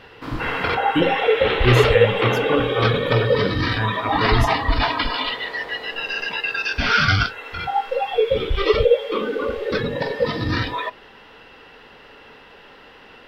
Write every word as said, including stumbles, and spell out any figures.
He is an expert art collector and appraiser.